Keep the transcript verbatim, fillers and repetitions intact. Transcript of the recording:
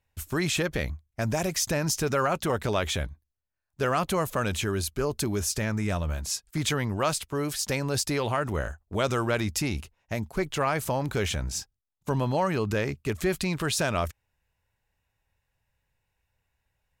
free shipping, and that extends to their outdoor collection. Their outdoor furniture is built to withstand the elements, featuring rust-proof stainless steel hardware, weather-ready teak, and quick-dry foam cushions. For Memorial Day, get fifteen percent off